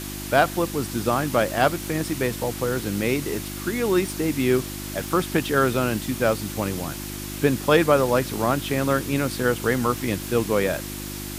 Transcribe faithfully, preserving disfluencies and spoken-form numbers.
Bat Flip was designed by avid fantasy baseball players and made its pre-release debut at First Pitch Arizona in two thousand twenty-one. It's been played by the likes of Ron Chandler, Eno Sarris, Ray Murphy, and Phil Goyette.